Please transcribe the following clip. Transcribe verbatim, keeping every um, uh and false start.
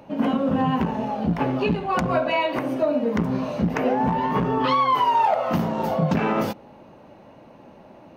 Alright. Give me one more band, this is going to do.